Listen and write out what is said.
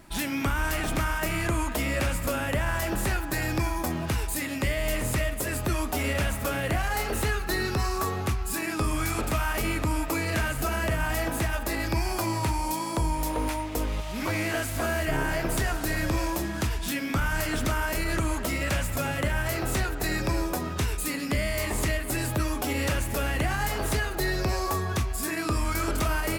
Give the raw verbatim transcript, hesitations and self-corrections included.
Сжимаешь мои руки, растворяемся в дыму. Сильнее сердце стуки, растворяемся в дыму. Целую твои губы, растворяемся в дыму. Мы растворяемся в дыму. Сжимаешь мои руки, растворяемся в дыму. Сильнее сердце стуки, растворяемся в дыму. Целую твои